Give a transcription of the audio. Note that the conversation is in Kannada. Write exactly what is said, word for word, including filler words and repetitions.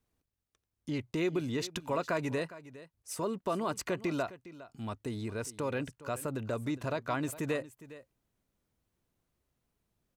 ಈ ಟೇಬಲ್ ಎಷ್ಟ್ ಕೊಳಕಾಗಿದೆ, ಸ್ವಲ್ಪನೂ ಅಚ್ಕಟ್ಟಿಲ್ಲ ಮತ್ತೆ ಈ ರೆಸ್ಟೋರೆಂಟ್ ಕಸದ್ ಡಬ್ಬಿ ಥರ ಕಾಣಿಸ್ತಿದೆ.